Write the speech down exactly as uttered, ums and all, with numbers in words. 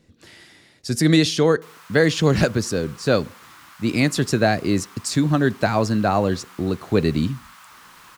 So it's going to be a short, very short episode. So the answer to that is two hundred thousand dollars liquidity,